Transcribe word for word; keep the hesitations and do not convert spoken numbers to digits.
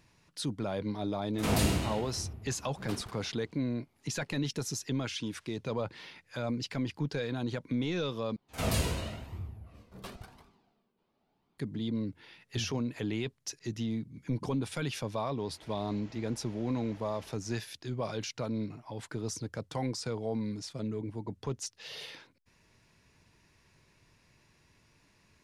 zu bleiben, allein in einem Haus, ist auch kein Zuckerschlecken. Ich sage ja nicht, dass es immer schief geht, aber ähm, ich kann mich gut erinnern, ich habe mehrere geblieben, ist schon erlebt, die im Grunde völlig verwahrlost waren. Die ganze Wohnung war versifft, überall standen aufgerissene Kartons herum, es war nirgendwo geputzt.